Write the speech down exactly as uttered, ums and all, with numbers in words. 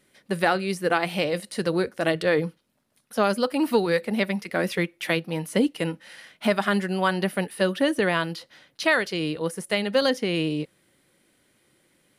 the values that I have to the work that I do. So I was looking for work and having to go through Trade Me and Seek and have one hundred and one different filters around charity or sustainability.